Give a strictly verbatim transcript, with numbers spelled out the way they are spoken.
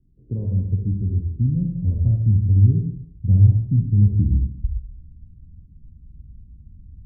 Es troben petites espines a la part inferior de l'absis de la fulla.